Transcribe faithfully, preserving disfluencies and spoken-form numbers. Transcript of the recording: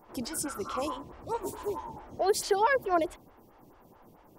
You can just use the cane. Oh, sure, if you want to.